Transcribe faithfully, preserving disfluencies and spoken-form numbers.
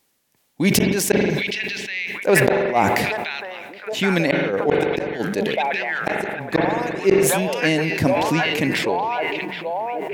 We tend to say, we tend to say that was bad luck, human error, or the devil did it. God isn't in complete control.